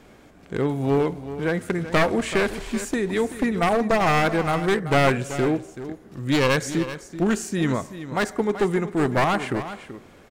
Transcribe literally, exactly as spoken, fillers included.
eu vou já enfrentar o chefe, que seria o final da área, na verdade, se eu viesse por cima. Mas como eu tô vindo por baixo,